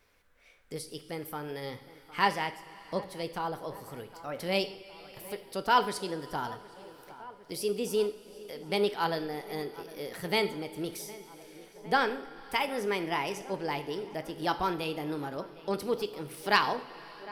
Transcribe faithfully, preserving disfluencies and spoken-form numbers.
Dus ik ben van uh, huis uit ook tweetalig opgegroeid. Oh ja. Twee v- totaal verschillende talen. Dus in die zin uh, ben ik al een, een, een, uh, gewend met mix. Dan, tijdens mijn reis, opleiding, dat ik Japan deed en noem maar op, ontmoet ik een vrouw